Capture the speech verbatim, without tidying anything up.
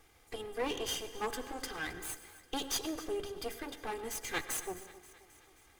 been reissued multiple times, each including different bonus tracks for